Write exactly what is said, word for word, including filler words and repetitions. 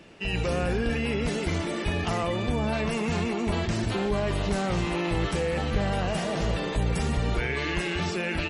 Di balik awan wajahmu tetap berseri.